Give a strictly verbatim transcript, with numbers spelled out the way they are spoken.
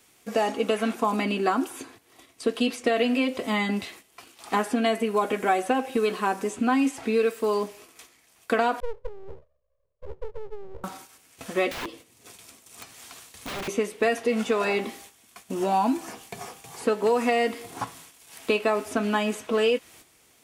that it doesn't form any lumps. So keep stirring it, and as soon as the water dries up, you will have this nice beautiful kadha ready. This is best enjoyed warm. So go ahead, take out some nice plates.